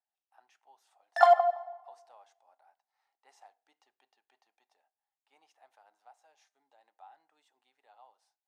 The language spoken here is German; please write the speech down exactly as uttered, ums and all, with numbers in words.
anspruchsvollste Ausdauersportart. Deshalb bitte, bitte, bitte, bitte, geh nicht einfach ins Wasser, schwimm deine Bahn durch und geh wieder raus.